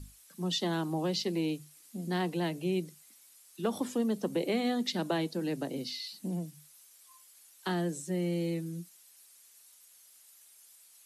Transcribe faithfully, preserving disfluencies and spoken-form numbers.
כמו שהמורה שלי נהג להגיד, לא חופרים את הבאר כשהבית עולה באש. אז